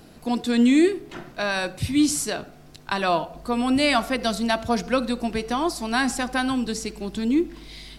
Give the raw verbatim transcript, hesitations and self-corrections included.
contenu euh, puisse... Alors, comme on est en fait dans une approche bloc de compétences, on a un certain nombre de ces contenus